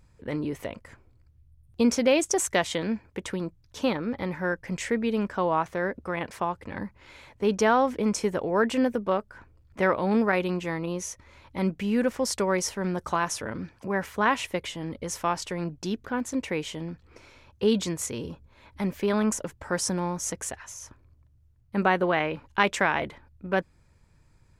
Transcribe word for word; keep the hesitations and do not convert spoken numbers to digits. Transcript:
than you think. In today's discussion between Kim and her contributing co-author, Grant Faulkner, they delve into the origin of the book, their own writing journeys, and beautiful stories from the classroom, where flash fiction is fostering deep concentration, agency, and feelings of personal success. And by the way, I tried, but